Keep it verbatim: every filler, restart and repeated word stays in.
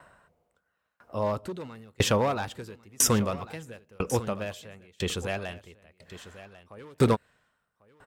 A tudományok és a vallás közötti viszonyban a kezdettől ott a versengés és az ellentétek. Ha jól tudom,